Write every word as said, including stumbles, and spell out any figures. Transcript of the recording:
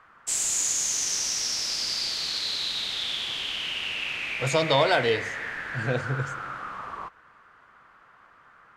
Pues son dólares.